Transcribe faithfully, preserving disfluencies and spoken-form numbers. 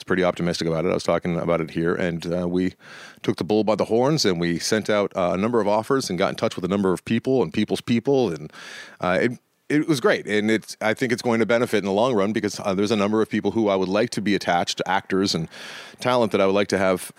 pretty optimistic about it. I was talking about it here, and uh, we took the bull by the horns, and we sent out uh, a number of offers and got in touch with a number of people and people's people, and uh, it, it was great. And it's, I think it's going to benefit in the long run because uh, there's a number of people who I would like to be attached, actors and talent that I would like to have